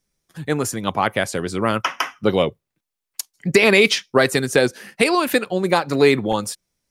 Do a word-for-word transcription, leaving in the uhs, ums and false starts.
and listening on podcast services around the globe. Dan H. writes in and says, Halo Infinite only got delayed once.